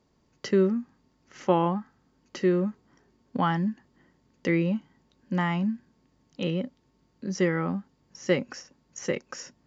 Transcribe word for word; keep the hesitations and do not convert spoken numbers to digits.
two four two one three nine eight zero six six.